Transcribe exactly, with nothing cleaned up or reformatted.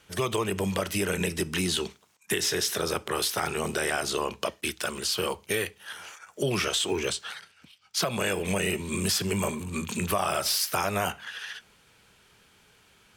God oni bombardiraju negdje blizu, gdje sestra zapravo stane, onda ja zovem pa pitam ili sve ok. Užas, užas. Samo evo, moj, mislim, imam dva stana,